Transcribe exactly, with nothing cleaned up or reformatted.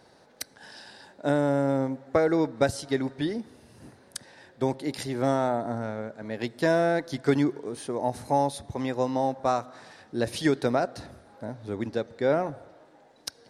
Euh, Paolo Bacigalupi, donc écrivain euh, américain, qui est connu en France, premier roman par La fille automate, hein, The Wind Up Girl,